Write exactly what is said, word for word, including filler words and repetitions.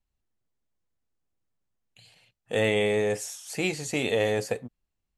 Eh, sí, sí, sí. eh, se-